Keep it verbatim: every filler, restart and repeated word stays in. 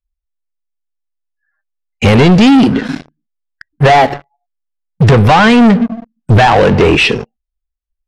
And indeed, that divine validation